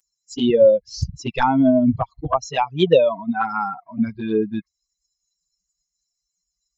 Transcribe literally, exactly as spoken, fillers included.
C'est, euh, c'est quand même un parcours assez aride. On a, on a de, de